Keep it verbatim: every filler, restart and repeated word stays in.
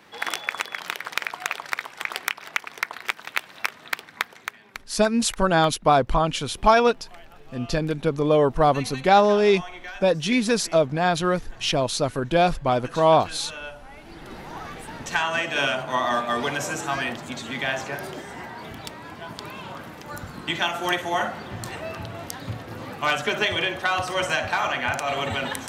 Sentence pronounced by Pontius Pilate, intendant of the lower province of Galilee, that Jesus of Nazareth shall suffer death by the cross. Tallied uh, or our, our witnesses, how many each of you guys get? You counted forty-four? Oh, it's a good thing we didn't crowdsource that counting. I thought it would have been